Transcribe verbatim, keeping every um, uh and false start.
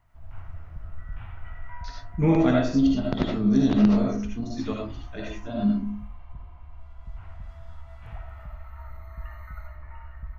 Nur weil es nicht nach ihrem Willen läuft, muss sie doch nicht gleich flennen.